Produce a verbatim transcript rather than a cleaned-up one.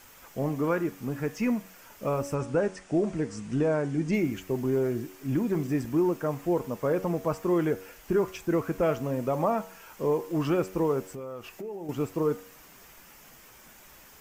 Он говорит, мы хотим э, создать комплекс для людей, чтобы людям здесь было комфортно. Поэтому построили трех-четырехэтажные дома, э, уже строится школа, уже строят